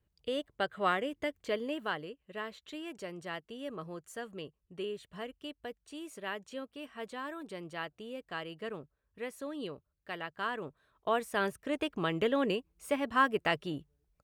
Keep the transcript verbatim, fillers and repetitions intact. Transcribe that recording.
एक पखवाड़े तक चलने वाले राष्ट्रीय जनजातीय महोत्सव में देश भर के पच्चीस राज्यों के हजारों जनजातीय कारीगरों, रसोइयों, कलाकारों और सांस्कृतिक मंडलों ने सहभागिता की।